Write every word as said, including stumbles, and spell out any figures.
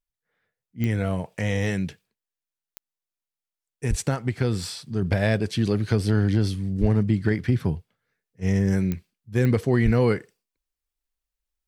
you know, and it's not because they're bad. It's usually because they're just want to be great people. And then before you know it,